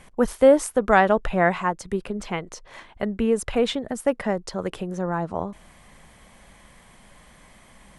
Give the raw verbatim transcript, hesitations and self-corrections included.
With this, the bridal pair had to be content, and be as patient as they could till the king's arrival.